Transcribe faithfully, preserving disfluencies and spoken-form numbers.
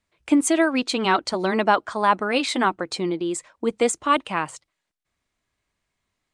consider reaching out to learn about collaboration opportunities with this podcast.